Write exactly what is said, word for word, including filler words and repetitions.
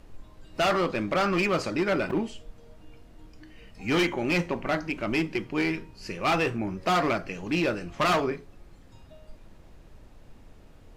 tarde o temprano iba a salir a la luz. Y hoy con esto prácticamente pues se va a desmontar la teoría del fraude.